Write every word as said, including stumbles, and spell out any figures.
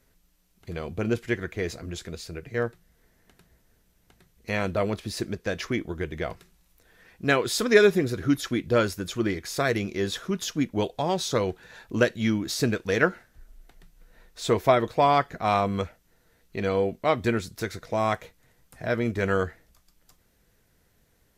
You know, but in this particular case, I'm just going to send it here. And uh, once we submit that tweet, we're good to go. Now, some of the other things that Hootsuite does that's really exciting is Hootsuite will also let you send it later. So five o'clock, um, you know, oh, dinner's at six o'clock, having dinner.